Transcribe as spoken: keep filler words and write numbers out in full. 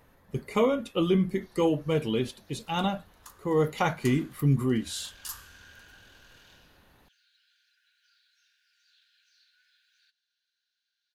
The current Olympic gold medalist is Anna Kourakaki from Greece.